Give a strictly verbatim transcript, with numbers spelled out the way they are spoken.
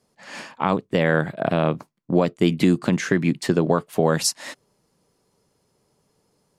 out there, uh, what they do contribute to the workforce.